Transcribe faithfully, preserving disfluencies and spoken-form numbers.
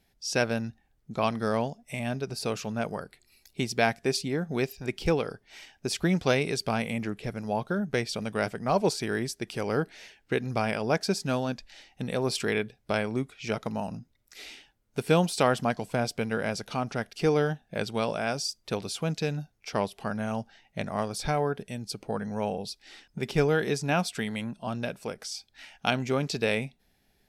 seven. Gone Girl and The Social Network. He's back this year with The Killer. The screenplay is by Andrew Kevin Walker, based on the graphic novel series The Killer, written by Alexis Nolant and illustrated by Luc Jacquemont. The film stars Michael Fassbender as a contract killer, as well as Tilda Swinton, Charles Parnell, and Arliss Howard in supporting roles. The Killer is now streaming on Netflix. I'm joined today